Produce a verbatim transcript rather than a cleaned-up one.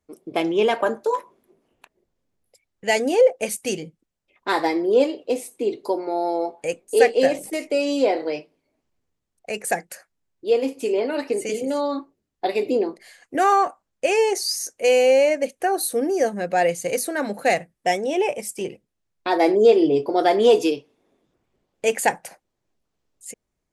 Daniela, ¿cuánto? Daniel Steele. Ah, Daniel Stier, como Exactamente. E S T I R. Exacto. ¿Y él es chileno, Sí, sí, sí. argentino? Argentino. No, es eh, de Estados Unidos, me parece. Es una mujer, Daniele Steele. Ah, Daniele, como Danielle. Exacto. Sí.